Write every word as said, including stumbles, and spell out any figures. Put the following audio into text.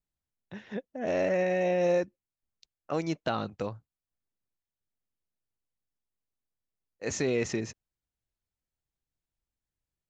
Eh, ogni tanto. Eh, sì, sì, sì.